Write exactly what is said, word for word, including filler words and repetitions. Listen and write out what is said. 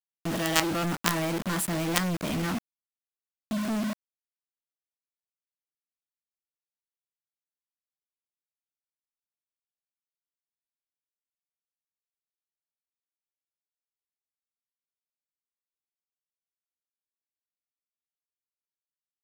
encontrar algo a ver más adelante, ¿no? Uh-huh.